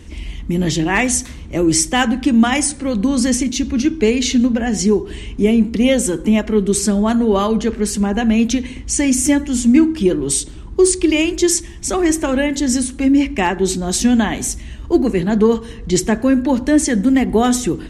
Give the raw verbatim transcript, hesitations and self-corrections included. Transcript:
Minas Gerais é o estado que mais produz esse tipo de peixe no Brasil e a empresa tem a produção anual de aproximadamente seiscentos mil quilos. Os clientes são restaurantes e supermercados nacionais. O governador destacou a importância do negócio